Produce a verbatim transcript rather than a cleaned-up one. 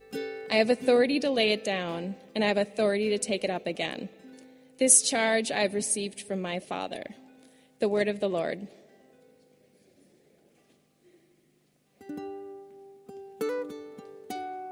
I have authority to lay it down, and I have authority to take it up again. This charge I have received from my Father. The word of the Lord.